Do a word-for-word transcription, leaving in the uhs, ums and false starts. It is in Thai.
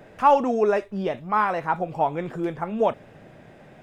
เข้าดูละเอียดมากเลยครับผมขอเงินคืนทั้งหมด